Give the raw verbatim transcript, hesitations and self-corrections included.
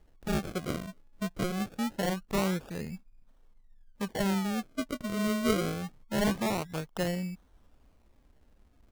incident begins metaphorically, with only the beginning of a year and a half of game.